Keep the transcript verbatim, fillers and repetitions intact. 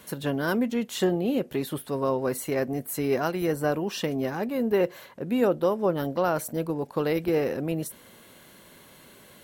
Srđan Amidžić nije prisustvovao ovoj sjednici, ali je za rušenje agende bio dovoljan glas njegovog kolege ministra